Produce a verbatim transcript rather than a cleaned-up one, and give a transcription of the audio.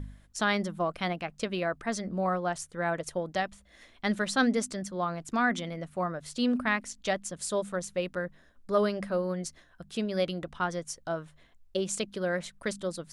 Signs of volcanic activity are present more or less throughout its whole depth, and for some distance along its margin in the form of steam cracks, jets of sulfurous vapor, blowing cones, accumulating deposits of acicular crystals of